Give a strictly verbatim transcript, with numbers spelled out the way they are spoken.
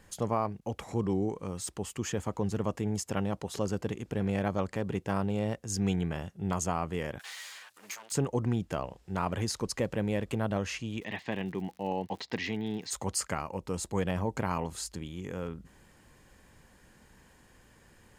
Znova odchodu z postu šéfa konzervativní strany a posléze tedy i premiéra Velké Británie zmiňme na závěr. Johnson odmítal návrhy skotské premiérky na další referendum o odtržení Skotska od Spojeného království.